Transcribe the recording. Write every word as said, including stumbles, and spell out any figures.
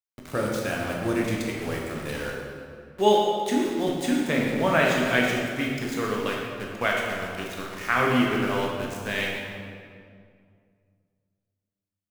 approach that? Like, what did you take away from there? Well, two well two things. One, I should I should speak to sort of like the question of just sort of how do you develop this thing